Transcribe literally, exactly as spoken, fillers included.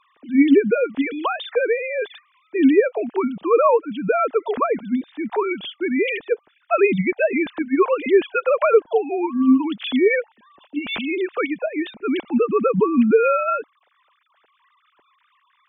Filha Davi Mascarenhas. Ele é compositor autodidata com mais de vinte e cinco anos de experiência. Além de guitarrista e violonista, trabalha como luthier e foi guitarrista também fundador da banda